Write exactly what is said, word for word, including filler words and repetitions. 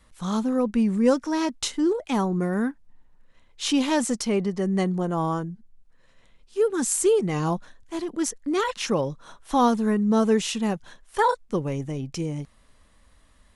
Father'll be real glad too, Elmer." She hesitated and then went on. "You must see now that it was natural Father and Mother should have felt the way they did.